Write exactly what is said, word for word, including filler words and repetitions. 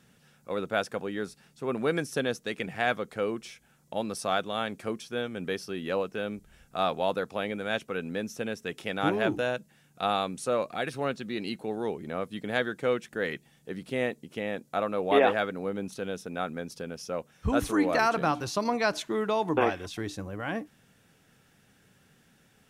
over the past couple of years. So in women's tennis, they can have a coach on the sideline, coach them, and basically yell at them uh, while they're playing in the match. But in men's tennis, they cannot Ooh. have that. Um, so I just want it to be an equal rule. You know, if you can have your coach, great. If you can't, you can't. I don't know why yeah. they have it in women's tennis and not men's tennis. So who that's freaked out about this? Someone got screwed over by this recently, right?